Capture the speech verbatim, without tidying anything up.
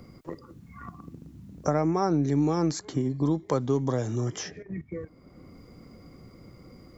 роман лиманский и группа добрая ночь